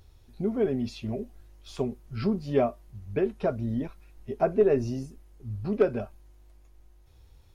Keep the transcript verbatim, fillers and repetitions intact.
Cette nouvelle émission sont Joudia Belkabir et Abdelaziz Boudada.